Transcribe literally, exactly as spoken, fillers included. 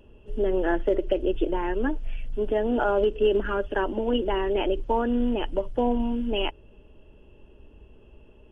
នឹងសេដ្ឋកិច្ចជាដើមអញ្ចឹងវិធីមហោស្រពមួយដែលអ្នកនិពន្ធអ្នកបោះពុម្ពអ្នក